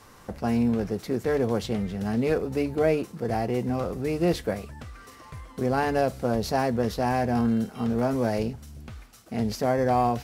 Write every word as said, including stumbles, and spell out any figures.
A plane with a two thirty horse engine. I knew it would be great, but I didn't know it would be this great. We lined up uh, side by side on, on the runway and started off